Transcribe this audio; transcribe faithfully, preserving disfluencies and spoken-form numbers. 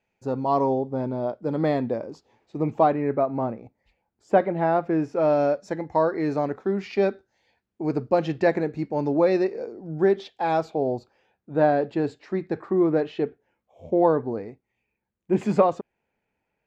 a model than a, than a man does. So them fighting about money. Second half is uh second part is on a cruise ship with a bunch of decadent people, and the way that uh, rich assholes that just treat the crew of that ship horribly. This is also